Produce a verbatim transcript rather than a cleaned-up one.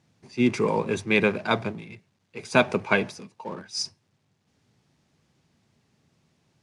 The cathedral is made of ebony, except the pipes, of course.